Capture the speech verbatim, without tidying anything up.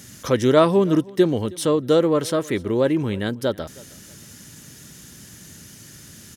खजुराहो नृत्य महोत्सव दर वर्सा फेब्रुवारी म्हयन्यांत जाता.